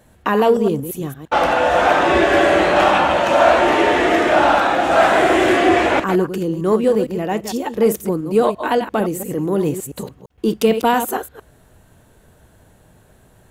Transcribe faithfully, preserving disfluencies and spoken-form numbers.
a la audiencia. A lo que el novio de Clarachia respondió al parecer molesto. ¿Y qué pasa?